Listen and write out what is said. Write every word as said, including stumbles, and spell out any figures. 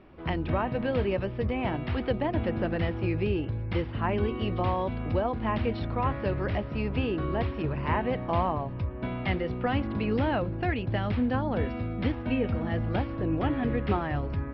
and drivability of a sedan with the benefits of an S U V. This highly evolved, well-packaged crossover S U V lets you have it all and is priced below thirty thousand dollars. This vehicle has less than one hundred miles.